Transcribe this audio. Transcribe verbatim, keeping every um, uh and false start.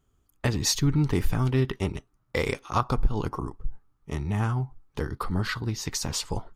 As a student, they founded an a cappella group, and now they're commercially successful.